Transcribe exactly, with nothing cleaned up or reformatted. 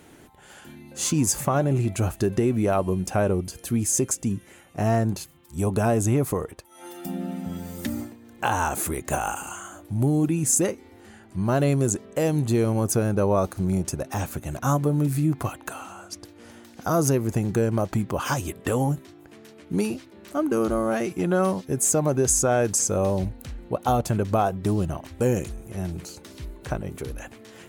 She's finally dropped a debut album titled three sixty, and your guy's here for it. Africa. Moody say. My name is M J Omoto and I welcome you to the African Album Review Podcast. How's everything going, my people? How you doing? Me? I'm doing all right, you know. It's summer this side, so we're out and about doing our thing and kind of enjoy that.